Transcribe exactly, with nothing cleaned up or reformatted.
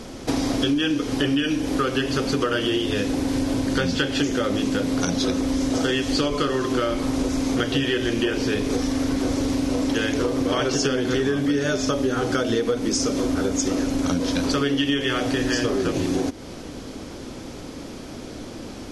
Indian Indian project सबसे बड़ा यही है कंस्ट्रक्शन का अभी तक। अच्छा। करीब सौ करोड़ का मटेरियल इंडिया से जाएगा। पाँच हजार मटेरियल भी है, सब यहाँ का लेबर भी सब भारत से है। अच्छा। सब इंजीनियर यहाँ के हैं सब।